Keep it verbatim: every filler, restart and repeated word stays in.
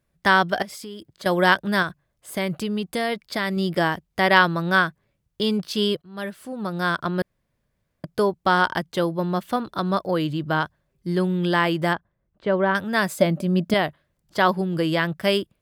ꯇꯥꯕ ꯑꯁꯤ ꯆꯥꯎꯔꯥꯛꯅ ꯁꯦꯟꯇꯤꯃꯤꯇꯔ ꯆꯅꯤꯒ ꯇꯔꯥꯃꯉꯥ ꯏꯟꯆꯤ ꯃꯔꯐꯨꯃꯉꯥ ꯑꯃꯁꯨꯡ ꯑꯇꯣꯞꯄ ꯑꯆꯧꯕ ꯃꯐꯝ ꯑꯃ ꯑꯣꯏꯔꯤꯕ ꯂꯨꯡ ꯂꯥꯏꯗ ꯆꯥꯎꯔꯥꯛꯅ ꯁꯦꯟꯇꯤꯃꯤꯇꯔ ꯆꯍꯨꯝꯒ ꯌꯥꯡꯈꯩ